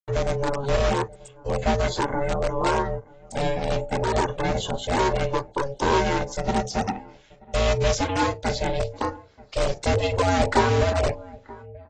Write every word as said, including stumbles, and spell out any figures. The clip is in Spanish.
de tecnología y acá desarrollo global, eh, tema de las redes sociales, las pantallas, etcétera, etcétera. Eh, de ser un especialista que es técnico de cambio,